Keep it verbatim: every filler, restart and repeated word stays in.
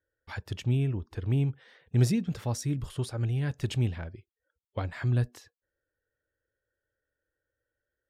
التجميل والترميم لمزيد من تفاصيل بخصوص عمليات تجميل هذه وعن حملة